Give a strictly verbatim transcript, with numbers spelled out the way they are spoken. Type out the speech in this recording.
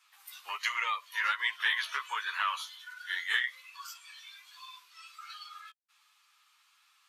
We'll do it up. You know what I mean? Vegas Pit Boys in house. Yeah, yeah.